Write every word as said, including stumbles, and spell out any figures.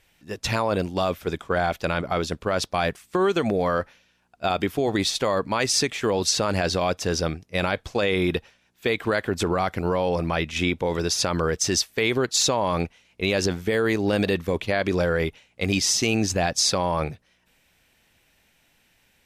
the talent and love for the craft, and I, I was impressed by it. Furthermore, uh, before we start, my six-year-old son has autism, and I played Fake Records of Rock and Roll in my Jeep over the summer. It's his favorite song, and he has a very limited vocabulary, and he sings that song.